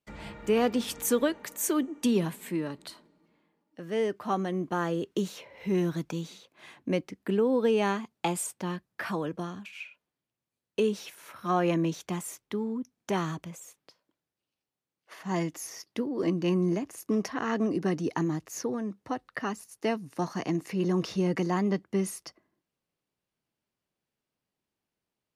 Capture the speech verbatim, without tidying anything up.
der dich zurück zu dir führt. Willkommen bei Ich höre dich mit Gloria Esther Kaulbarsch. Ich freue mich, dass du da bist. Falls du in den letzten Tagen über die Amazon-Podcasts der Woche-Empfehlung hier gelandet bist,